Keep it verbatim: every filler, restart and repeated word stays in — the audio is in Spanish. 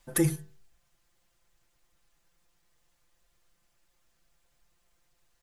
ti.